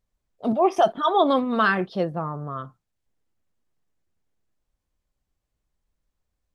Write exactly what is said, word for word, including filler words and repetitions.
Bursa tam onun merkezi ama.